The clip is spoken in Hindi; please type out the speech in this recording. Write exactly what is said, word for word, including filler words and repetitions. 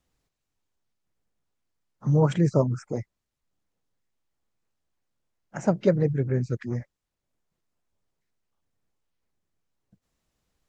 मोस्टली सॉन्ग्स के। सबकी अपनी प्रेफरेंस होती है।